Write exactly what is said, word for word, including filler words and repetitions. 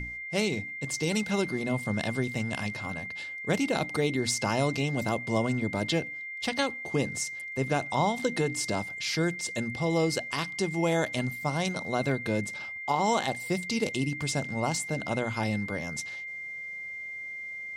Hey, it's Danny Pellegrino from Everything Iconic. Ready to upgrade your style game without blowing your budget? Check out Quince. They've got all the good stuff, shirts and polos, activewear, and fine leather goods, all at fifty to eighty percent less than other high-end brands.